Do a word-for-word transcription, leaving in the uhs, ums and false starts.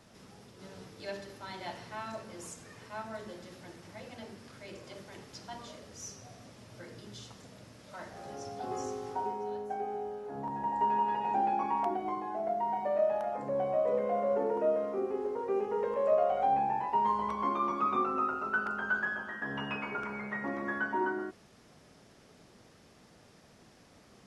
You know, you have to find out how is how are the different how are you going to create different touches for each part of this piece. So it's